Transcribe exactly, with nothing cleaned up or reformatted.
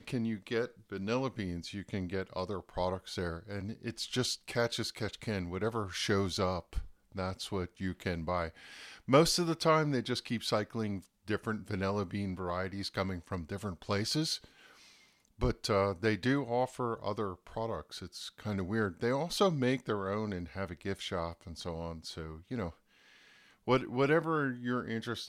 can you get vanilla beans, you can get other products there. And it's just catch as catch can. Whatever shows up, that's what you can buy. Most of the time, they just keep cycling different vanilla bean varieties coming from different places. But uh, they do offer other products. It's kind of weird. They also make their own and have a gift shop and so on. So, you know, what whatever you're interested